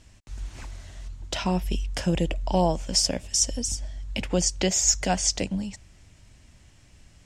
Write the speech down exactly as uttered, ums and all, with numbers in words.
Toffee coated all the surfaces. It was disgustingly